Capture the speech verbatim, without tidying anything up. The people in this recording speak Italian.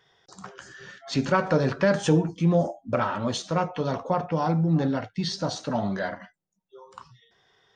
Si tratta del terzo e ultimo brano estratto dal quarto album dell'artista Stronger.